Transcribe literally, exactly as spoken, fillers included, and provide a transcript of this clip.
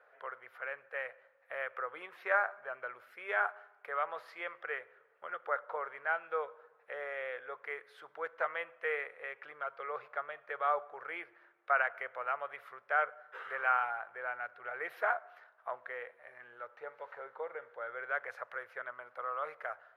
por diferentes eh, provincias de Andalucía, que vamos siempre, bueno, pues coordinando eh, lo que supuestamente eh, climatológicamente va a ocurrir para que podamos disfrutar de la, de la naturaleza, aunque en los tiempos que hoy corren, pues es verdad que esas predicciones meteorológicas